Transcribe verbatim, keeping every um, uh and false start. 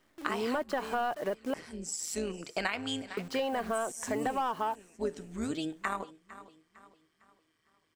Machah ratla consumed, and I mean Jainah Khandavaha with rooting out